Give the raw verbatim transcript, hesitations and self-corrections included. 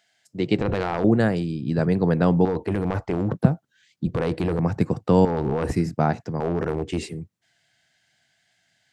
de qué trata cada una y, y también comentar un poco qué es lo que más te gusta y por ahí qué es lo que más te costó o decís, va, esto me aburre muchísimo.